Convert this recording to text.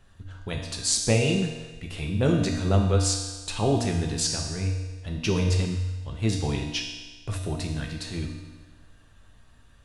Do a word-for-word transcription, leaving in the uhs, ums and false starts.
went to Spain, became known to Columbus, told him the discovery, and joined him on his voyage of fourteen ninety-two.